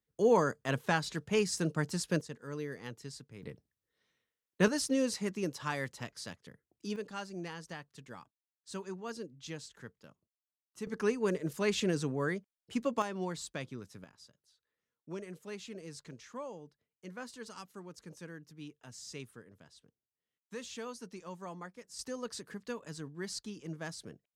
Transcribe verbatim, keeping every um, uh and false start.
or at a faster pace than participants had earlier anticipated. Now, this news hit the entire tech sector, even causing NASDAQ to drop. So it wasn't just crypto. Typically, when inflation is a worry, people buy more speculative assets. When inflation is controlled, investors opt for what's considered to be a safer investment. This shows that the overall market still looks at crypto as a risky investment,